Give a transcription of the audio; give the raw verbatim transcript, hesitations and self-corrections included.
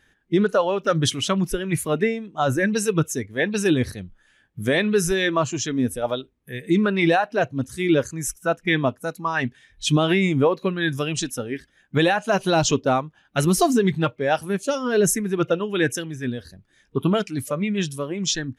אם אתה רואה אותם בשלושה מוצרים נפרדים, אז אין בזה בצק, ואין בזה לחם, ואין בזה משהו שמייצר, אבל אם אני לאט לאט מתחיל להכניס קצת קמח, קצת מים, שמרים, ועוד כל מיני דברים שצריך, ולאט לאט לאש אותם, אז בסוף זה מתנפח, ואפשר לשים את זה בתנור ולייצר מזה לחם. זאת אומרת, לפעמים יש דברים שהם